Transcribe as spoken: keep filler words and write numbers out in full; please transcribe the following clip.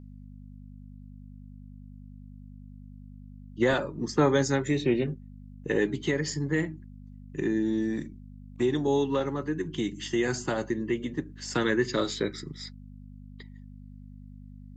Ya Mustafa, ben sana bir şey söyleyeceğim. Ee, bir keresinde e, benim oğullarıma dedim ki işte yaz tatilinde gidip sanayide çalışacaksınız.